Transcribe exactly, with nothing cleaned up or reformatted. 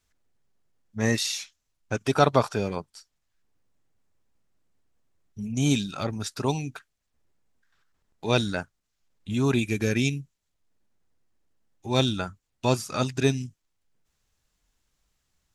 ماشي. هديك اربع اختيارات. نيل ارمسترونج، ولا يوري جاجارين، ولا باز الدرين،